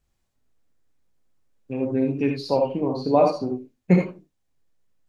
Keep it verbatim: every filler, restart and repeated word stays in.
Não deu, não teve sorte não, se lascou.